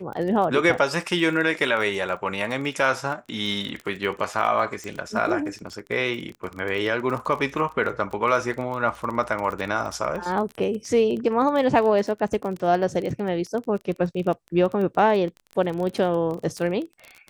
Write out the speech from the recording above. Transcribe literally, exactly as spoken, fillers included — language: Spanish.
Es mi favorita. Lo que pasa es que yo no era el que la veía, la ponían en mi casa y pues yo pasaba que si en la sala, uh-huh. que si no sé qué, y pues me veía algunos capítulos, pero tampoco lo hacía como de una forma tan ordenada, ¿sabes? Ah, ok. Sí, yo más o menos hago eso casi con todas las series que me he visto, porque pues mi papá, vivo con mi papá y él pone mucho streaming.